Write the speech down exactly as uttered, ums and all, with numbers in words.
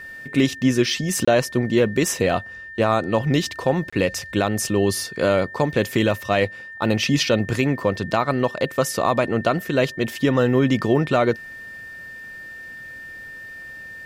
wirklich diese Schießleistung, die er bisher ja noch nicht komplett glanzlos, äh, komplett fehlerfrei an den Schießstand bringen konnte, daran noch etwas zu arbeiten und dann vielleicht mit vier mal null die Grundlage